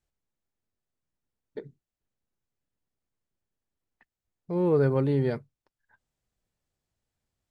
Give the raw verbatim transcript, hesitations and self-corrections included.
Uh, de Bolivia.